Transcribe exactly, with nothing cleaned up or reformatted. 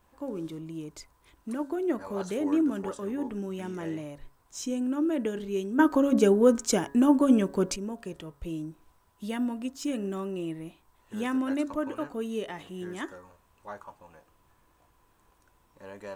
kowinjo liet. Nogonyo kode ni mondo oyud muya maler. Chieng' nomedo rieny ma koro jawuoth cha nogonyo koti moketo piny. Yamo gi chieng' nong'ire. Yamo ne pod ok oyie ahinya.